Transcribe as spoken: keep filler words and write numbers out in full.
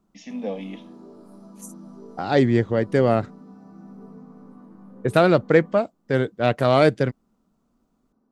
Difícil de oír. Ay, viejo, ahí te va. Estaba en la prepa, te, acababa de terminar